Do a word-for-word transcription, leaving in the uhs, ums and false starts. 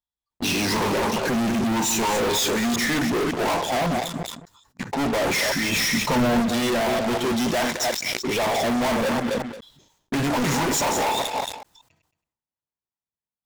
Je regarde que les vidéos sur, sur YouTube pour apprendre. Du coup, bah, je suis, je suis comme on dit, un autodidacte. J'apprends moi-même. Mais du coup, je voulais savoir.